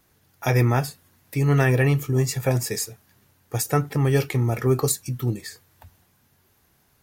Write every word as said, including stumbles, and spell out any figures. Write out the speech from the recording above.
Además, tiene una gran influencia francesa, bastante mayor que en Marruecos y Túnez.